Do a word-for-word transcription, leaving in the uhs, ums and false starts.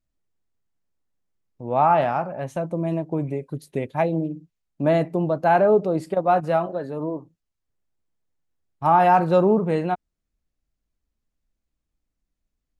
वाह यार, ऐसा तो मैंने कोई दे, कुछ देखा ही नहीं। मैं तुम बता रहे हो तो इसके बाद जाऊंगा जरूर। हाँ यार, जरूर भेजना।